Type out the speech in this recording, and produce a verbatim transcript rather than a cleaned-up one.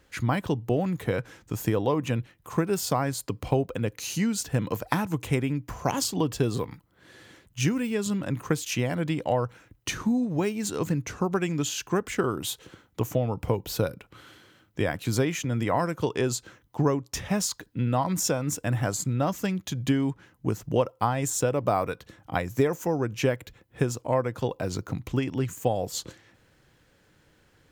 Schmeichel Bonke, the theologian, criticized the Pope and accused him of advocating proselytism. Judaism and Christianity are two ways of interpreting the scriptures, the former Pope said. The accusation in the article is grotesque nonsense and has nothing to do with what I said about it. I therefore reject his article as a completely false.